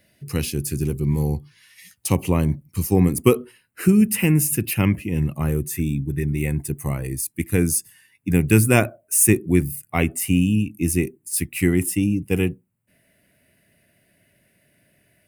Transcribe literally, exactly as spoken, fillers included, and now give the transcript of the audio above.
pressure to deliver more top-line performance. But who tends to champion IoT within the enterprise? Because, you know, does that sit with I T? Is it security that are